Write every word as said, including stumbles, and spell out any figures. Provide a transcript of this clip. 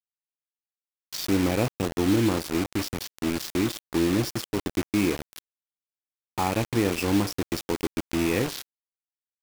Σήμερα θα δούμε μαζί τις ασκήσεις που είναι στις φωτοτυπίες. Άρα χρειαζόμαστε τις φωτοτυπίες